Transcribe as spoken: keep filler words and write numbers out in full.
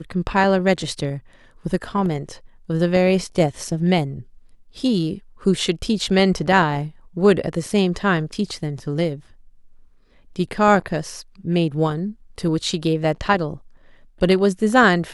would compile a register with a comment of the various deaths of men. He who should teach men to die would at the same time teach them to live. Dicaurus made one, to which he gave that title, but it was designed